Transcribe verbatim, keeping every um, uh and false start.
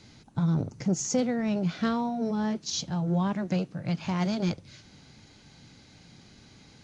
um, considering how much uh, water vapor it had in it,